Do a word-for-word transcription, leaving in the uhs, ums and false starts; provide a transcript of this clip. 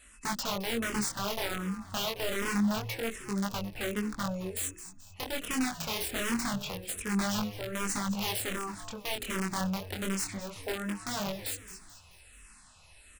October was held on far better and more truthful than paid employees. Heather cannot place her intentions through my inquiries and pass it off to Whitehill and the Ministry of Foreign Affairs.